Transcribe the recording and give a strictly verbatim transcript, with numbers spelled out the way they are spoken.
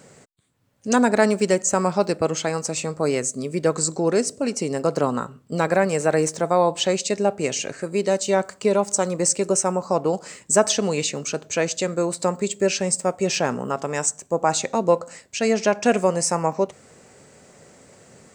Na nagraniu widać samochody poruszające się po jezdni. Widok z góry z policyjnego drona. Nagranie zarejestrowało przejście dla pieszych. Widać, jak kierowca niebieskiego samochodu zatrzymuje się przed przejściem, by ustąpić pierwszeństwa pieszemu. Natomiast po pasie obok przejeżdża czerwony samochód.